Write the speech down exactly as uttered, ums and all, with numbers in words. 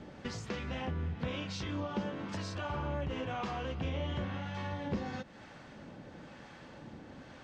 This thing that makes you want to start it all again.